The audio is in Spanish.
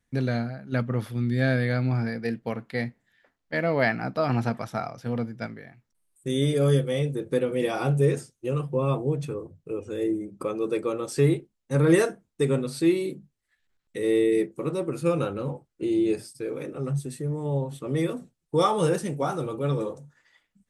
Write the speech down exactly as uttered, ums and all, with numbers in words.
de la, la profundidad, digamos, de- del por qué. Pero bueno, a todos nos ha pasado, seguro a ti también. Sí, obviamente, pero mira, antes yo no jugaba mucho, o sea, y cuando te conocí, en realidad te conocí eh, por otra persona, ¿no? Y este, bueno, nos hicimos amigos, jugábamos de vez en cuando, me acuerdo,